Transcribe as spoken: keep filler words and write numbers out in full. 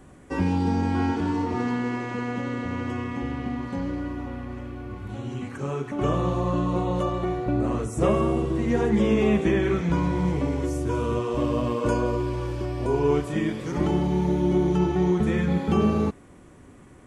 Никогда назад я не вернуся, хоть и труден путь.